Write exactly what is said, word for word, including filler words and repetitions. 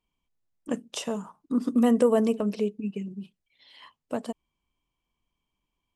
अच्छा। मैंने तो वन ही कंप्लीट नहीं किया अभी। पता